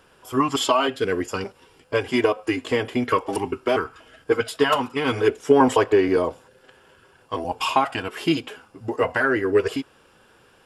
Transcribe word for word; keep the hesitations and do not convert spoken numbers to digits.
through the sides and everything and heat up the canteen cup a little bit better. If it's down in, it forms like a, uh, I don't know, a pocket of heat, a barrier where the heat